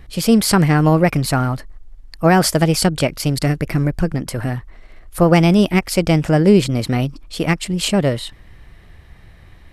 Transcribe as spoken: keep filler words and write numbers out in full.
She seems somehow more reconciled, or else the very subject seems to have become repugnant to her, for when any accidental allusion is made, she actually shudders.